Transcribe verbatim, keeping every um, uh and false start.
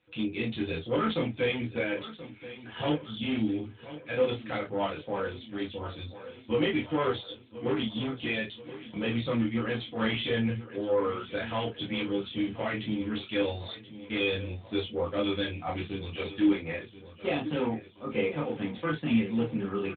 looking into this, what are some things that help you? I know this is kind of broad as far as resources, but maybe first, where do you get maybe some of your inspiration or the help to be able to fine-tune your skills in this work, other than obviously just doing it? Yeah, so, okay, a couple things. First thing is listen to really